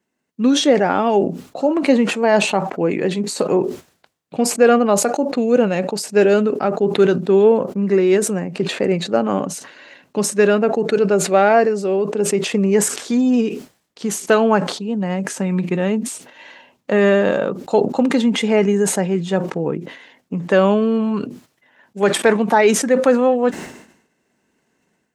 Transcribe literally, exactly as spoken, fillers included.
No geral, como que a gente vai achar apoio? A gente só considerando a nossa cultura, né, considerando a cultura do inglês, né, que é diferente da nossa, considerando a cultura das várias outras etnias que, que estão aqui, né, que são imigrantes, é, como que a gente realiza essa rede de apoio? Então, vou te perguntar isso e depois vou... vou...